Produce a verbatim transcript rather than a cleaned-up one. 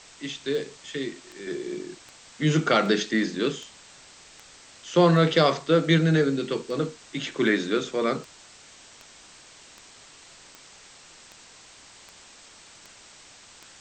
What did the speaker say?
işte şey e, Yüzük Kardeş'te izliyoruz. Sonraki hafta birinin evinde toplanıp İki Kule izliyoruz falan.